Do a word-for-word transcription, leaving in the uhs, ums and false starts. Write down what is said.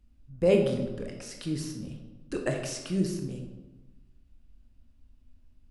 Beg you to excuse me, to excuse me.